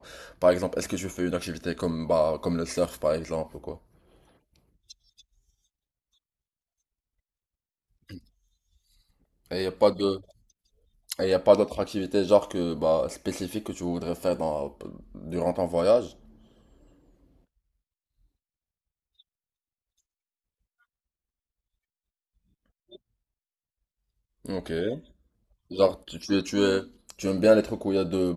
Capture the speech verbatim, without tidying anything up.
Par exemple, est-ce que je fais une activité comme, bah, comme le surf, par exemple, ou quoi? Et y a pas de, et y a pas d'autres activités, genre que, bah, spécifiques que tu voudrais faire dans, durant ton voyage? Ok. Genre, tu, tu es, tu es, tu aimes bien les trucs où il y a de